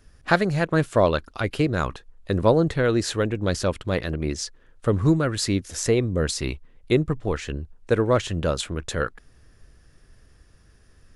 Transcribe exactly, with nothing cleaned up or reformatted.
Having had my frolic, I came out, and voluntarily surrendered myself to my enemies, from whom I received the same mercy, in proportion, that a Russian does from a Turk.